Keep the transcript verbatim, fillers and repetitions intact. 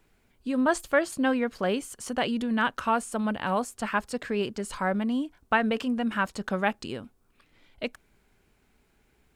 You must first know your place so that you do not cause someone else to have to create disharmony by making them have to correct you.